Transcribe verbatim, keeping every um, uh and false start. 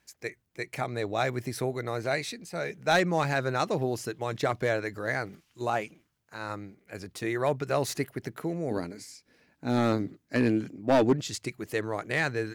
that, that come their way with this organisation. So they might have another horse that might jump out of the ground late um, as a two-year-old, but they'll stick with the Coolmore runners. Um, and why wouldn't you stick with them right now? They're